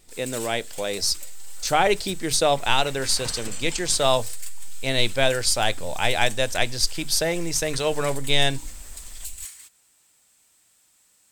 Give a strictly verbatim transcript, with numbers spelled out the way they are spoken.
in the right place. Try to keep yourself out of their system. Get yourself in a better cycle. I, I, that's, I just keep saying these things over and over again.